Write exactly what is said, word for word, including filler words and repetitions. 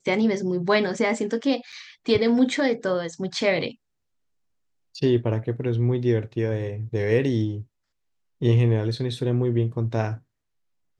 este anime es muy bueno, o sea, siento que tiene mucho de todo, es muy chévere. Sí, para qué, pero es muy divertido de, de ver y, y en general es una historia muy bien contada.